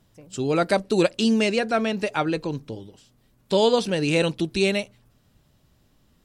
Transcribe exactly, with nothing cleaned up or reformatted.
sí. subo la captura, inmediatamente hablé con todos. Todos me dijeron, tú tienes